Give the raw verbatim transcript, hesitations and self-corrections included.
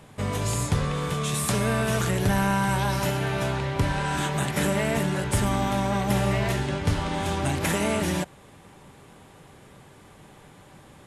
Je serai là, malgré le temps, malgré le